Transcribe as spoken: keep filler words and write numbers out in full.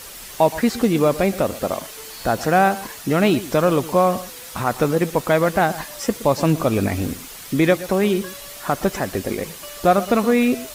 Office को जीवा पई तरतर ता छड़ा जड़े इतर लोक हाथ धरी पकाइबाटा से पसंद कले नहीं। विरक्त होई हाथ छाटिदेले। तरतर होई